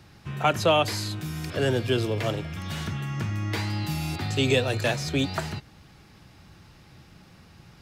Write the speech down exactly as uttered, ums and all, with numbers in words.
hot sauce, and then a drizzle of honey. So you get like that sweet